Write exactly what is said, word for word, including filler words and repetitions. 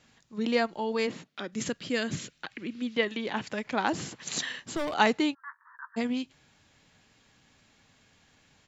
William always uh, disappears uh, immediately after class. So I think very